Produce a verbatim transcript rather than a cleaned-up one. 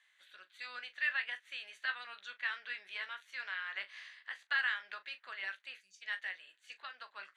Tre ragazzini stavano giocando in via Nazionale, sparando piccoli artifici natalizi, quando qualcuno